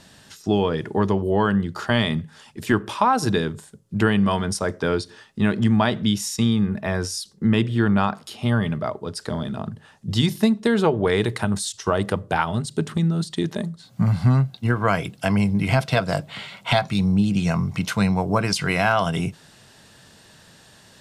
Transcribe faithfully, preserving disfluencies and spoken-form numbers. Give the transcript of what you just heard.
Floyd or the war in Ukraine, if you're positive during moments like those, you know, you might be seen as maybe you're not caring about what's going on. Do you think there's a way to kind of strike a balance between those two things? Mm-hmm. You're right. I mean, you have to have that happy medium between, well, what is reality?